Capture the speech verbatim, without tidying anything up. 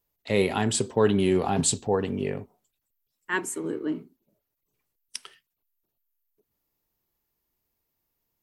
hey, I'm supporting you, I'm supporting you. Absolutely.